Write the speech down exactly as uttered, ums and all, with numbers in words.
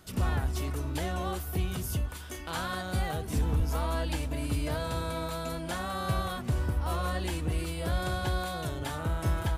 parte do meu ofício. Adeus, ó Libriana, ó Libriana.